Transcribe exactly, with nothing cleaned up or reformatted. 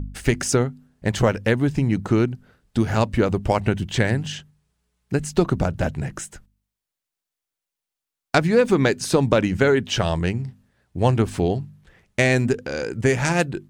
fixer, and tried everything you could to help your other partner to change? Let's talk about that next. Have you ever met somebody very charming, wonderful, and uh, they had